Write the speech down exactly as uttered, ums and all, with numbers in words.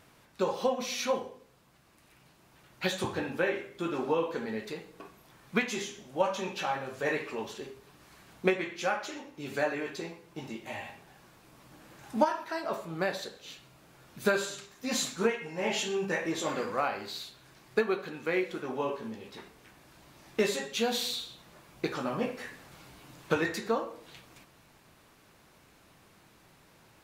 The whole show has to convey to the world community, which is watching China very closely, maybe judging, evaluating in the end. What kind of message does this great nation that is on the rise, that will convey to the world community? Is it just economic, political,